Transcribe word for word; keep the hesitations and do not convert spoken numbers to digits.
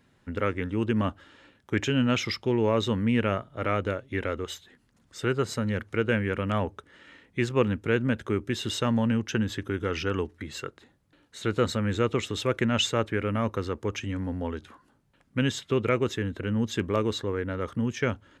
dragim ljudima koji čine našu školu oazom mira, rada i radosti. Sretan sam jer predajem vjeronauk, izborni predmet koji upisuju samo oni učenici koji ga žele upisati. Sretan sam i zato što svaki naš sat vjeronauka započinjemo molitvom. Meni su to dragocjeni trenuci blagoslova i nadahnuća